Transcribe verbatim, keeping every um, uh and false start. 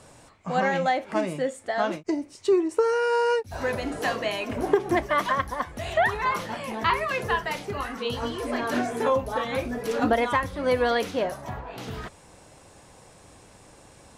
What honey, our life honey, consists of. Honey. It's Judy's life. Ribbon's so big. I always thought that too on babies, like they're so big. But it's actually really cute.